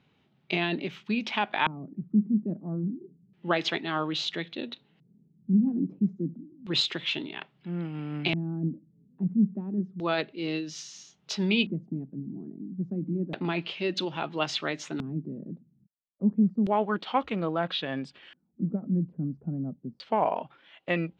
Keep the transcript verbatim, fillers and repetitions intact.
And if we tap out, if we think that our rights right now are restricted, we haven't tasted restriction yet. Mm. And I think that is what is, to me, gets me up in the morning. This idea that my kids will have less rights than I did. Okay, so while we're talking elections, we've got midterms coming up this fall. And